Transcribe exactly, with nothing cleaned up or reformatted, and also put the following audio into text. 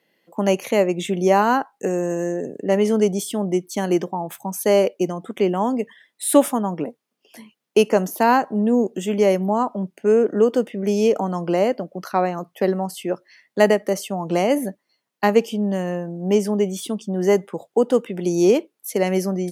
qu'on a écrit avec Julia. Euh, la maison d'édition détient les droits en français et dans toutes les langues, sauf en anglais. Et comme ça, nous, Julia et moi, on peut l'auto-publier en anglais. Donc on travaille actuellement sur l'adaptation anglaise avec une maison d'édition qui nous aide pour auto-publier. C'est la maison d'édition